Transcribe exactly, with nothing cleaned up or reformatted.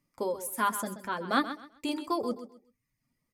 को शासनकालमा तिनको